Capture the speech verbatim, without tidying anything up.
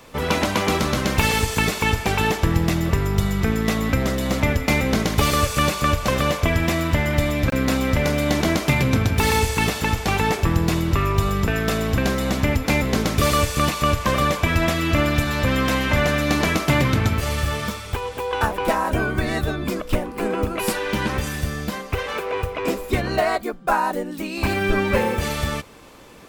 Body lead the way.